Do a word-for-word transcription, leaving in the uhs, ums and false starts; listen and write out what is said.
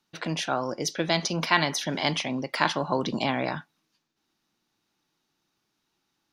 control is preventing canids from entering the cattle holding area.